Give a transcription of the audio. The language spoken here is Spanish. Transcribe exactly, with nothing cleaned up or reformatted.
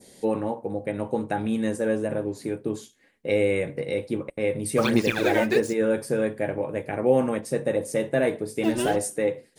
o no, como que no contamines, debes de reducir tus eh, equi- eh, emisiones de emisiones de equivalentes de gases. dióxido de, carbo- de carbono, etcétera, etcétera, y pues tienes a Ujú. este